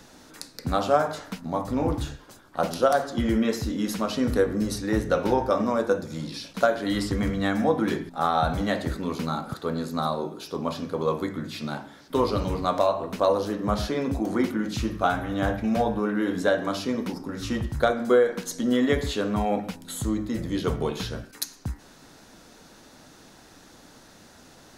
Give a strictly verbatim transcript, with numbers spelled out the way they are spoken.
нажать, макнуть, отжать или вместе и с машинкой вниз лезть до блока, но это движ. Также если мы меняем модули, а менять их нужно, кто не знал, чтобы машинка была выключена, тоже нужно положить машинку, выключить, поменять модули, взять машинку, включить. Как бы спине легче, но суеты движа больше.